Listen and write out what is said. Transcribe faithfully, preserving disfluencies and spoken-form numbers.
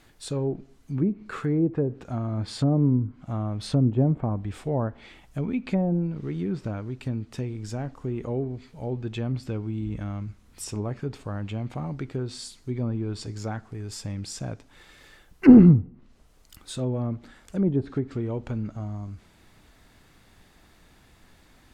So we created uh, some uh, some gem file before, and we can reuse that. We can take exactly all all the gems that we um, selected for our gem file, because we're going to use exactly the same set. So um, let me just quickly open um,